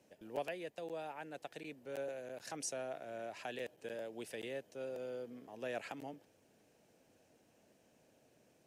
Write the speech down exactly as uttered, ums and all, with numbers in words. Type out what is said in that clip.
الوضعية توا عندنا تقريب خمسة حالات وفيات الله يرحمهم.